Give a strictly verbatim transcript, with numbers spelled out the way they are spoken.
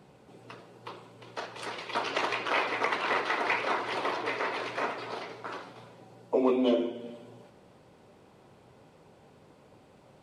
ụmụnne m